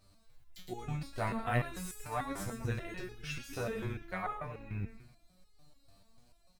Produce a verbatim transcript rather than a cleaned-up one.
Und dann eines Tages hatten seine älteren Geschwister im Garten